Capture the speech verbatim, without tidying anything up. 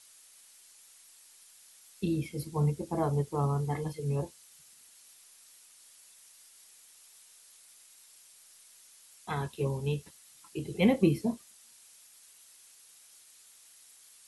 Y se supone que para dónde te va a mandar la señora. Ah, qué bonito. ¿Y tú tienes visa?